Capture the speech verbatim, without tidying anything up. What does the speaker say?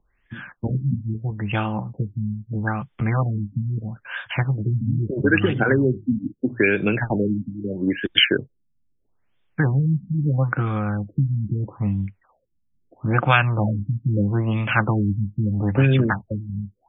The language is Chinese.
我我比较就是比较没有那么低的，还是我对我觉得键盘类乐器不学门槛的低的一试试。对，我记得那个最近就挺直观的，就是每个音它都有一个对对去打的。